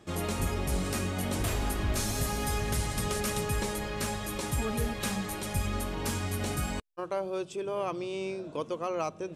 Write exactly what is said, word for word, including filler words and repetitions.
ঘটনাটা হয়েছিল, আমি গতকাল রাতে